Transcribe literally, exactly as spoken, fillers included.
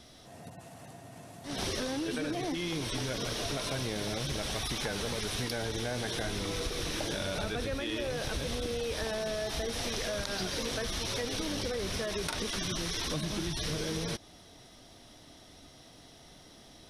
Kita nak sisi nak, nak tanya, nak pastikan sama ada sembilan bulan akan uh, ada bagaimana sisi. Apa ni uh, tadi uh, apa dipastikan tu macam mana cara dia? Oh, tulis hari ni.